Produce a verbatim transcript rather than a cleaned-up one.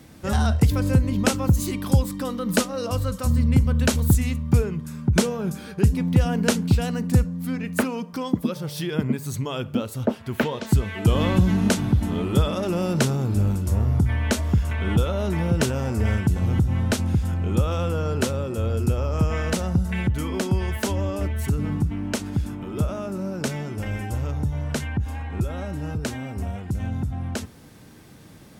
Ja, ich weiß ja nicht mal, was ich hier groß kontern soll, außer dass ich nicht mal depressiv bin. Lol, ich geb dir einen kleinen Tipp für die Zukunft. Recherchieren nächstes Mal besser, du Fotze. La, la, la, la, la, la, la, la, la, la, la, la, la, la, du Fotze. La, la, la, la, la, la, la, la, la.